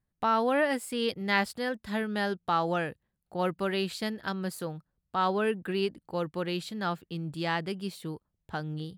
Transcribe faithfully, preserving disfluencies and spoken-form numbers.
Power ꯑꯁꯤ national thermal power corporation ꯑꯃꯁꯨꯡ power grid corporation of ꯏꯟꯗꯤꯌꯥꯗꯒꯤꯁꯨ ꯐꯪꯏ꯫